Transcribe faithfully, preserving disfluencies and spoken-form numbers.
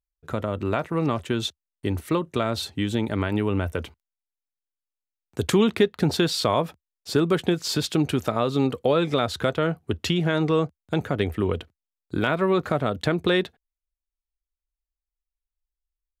cut out lateral notches in float glass using a manual method. The toolkit consists of Silberschnitt System two thousand oil glass cutter with T-handle and cutting fluid, lateral cutout template,